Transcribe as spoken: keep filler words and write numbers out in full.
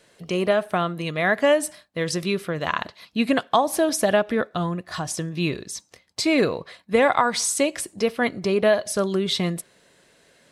data from the Americas, there's a view for that. You can also set up your own custom views. Two, there are six different data solutions.